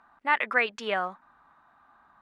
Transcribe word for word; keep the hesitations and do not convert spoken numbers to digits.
Not a great deal.